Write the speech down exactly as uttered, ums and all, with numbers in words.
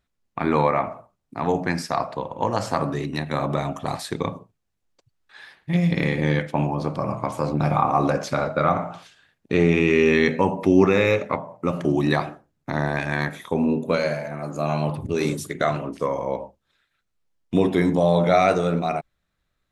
Allora, avevo pensato o la Sardegna, che vabbè è un classico, è famosa per la pasta smeralda, eccetera, e- oppure a- la Puglia, eh, che comunque è una zona molto turistica, molto, molto in voga, dove il mare.